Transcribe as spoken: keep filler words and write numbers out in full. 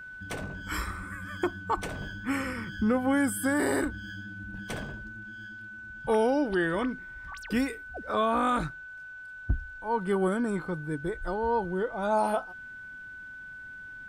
¡No puede ser! ¡Oh, weón! ¿Qué? ¡Ah! ¡Oh, qué weón, hijos de pe... ¡Oh, weón! ¡Ah!